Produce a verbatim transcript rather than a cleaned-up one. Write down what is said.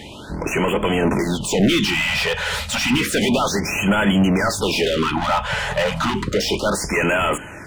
Bo się może powinien powiedzieć, co nie dzieje się, co się nie chce wydarzyć na linii miasto Zielona Góra, klub koszykarski Enea